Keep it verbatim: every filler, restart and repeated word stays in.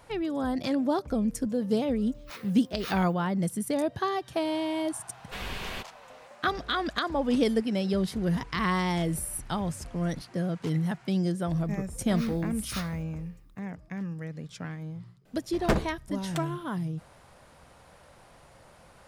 Hey everyone, and welcome to the very V A R Y Necessary podcast. I'm I'm I'm over here looking at Yoshi with her eyes all scrunched up and her fingers on her That's, temples. I'm, I'm trying. I, I'm really trying. But you don't have to Why? try.